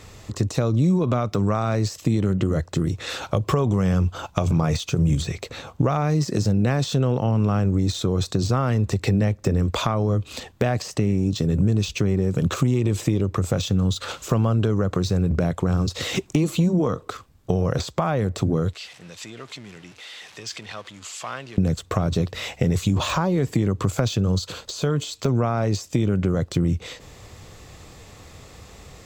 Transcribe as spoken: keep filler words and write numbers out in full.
to tell you about the Rise Theater Directory, a program of Maestra Music. Rise is a national online resource designed to connect and empower backstage and administrative and creative theater professionals from underrepresented backgrounds. If you work or aspire to work in the theater community, this can help you find your next project. And if you hire theater professionals, search the Rise Theater Directory